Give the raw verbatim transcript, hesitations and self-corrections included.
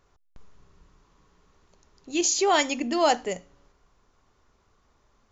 еще анекдоты